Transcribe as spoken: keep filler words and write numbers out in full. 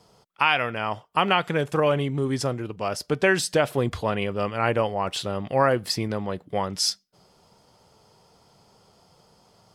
I don't know. I'm not going to throw any movies under the bus, but there's definitely plenty of them, and I don't watch them, or I've seen them like once.